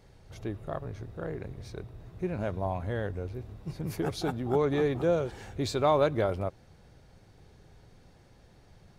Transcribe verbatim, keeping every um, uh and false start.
Steve Carpenter. He said, great. And he said, he didn't have long hair, does he? And Phil said, well, yeah, he does. He said, oh, that guy's not.